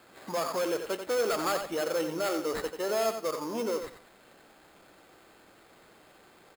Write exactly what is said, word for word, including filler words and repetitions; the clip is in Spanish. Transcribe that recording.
Bajo el efecto de la magia, Reinaldo se queda dormido.